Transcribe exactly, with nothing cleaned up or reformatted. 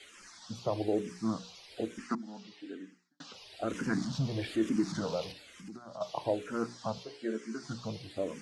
İstanbul ordusuna İstanbul ordusuyla birlikte artık hani ikinci meşruiyeti getiriyorlar. Bu da halka artık yaratıcı söz konusu sağlamış.